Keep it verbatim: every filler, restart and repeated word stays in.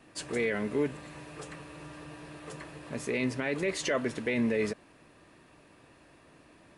Square and good. That's the ends made. Next job is to bend these